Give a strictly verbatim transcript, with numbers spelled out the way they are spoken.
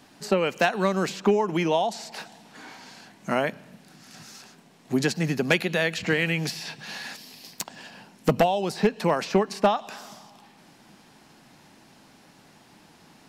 So if that runner scored, we lost. All right. We just needed to make it to extra innings. The ball was hit to our shortstop.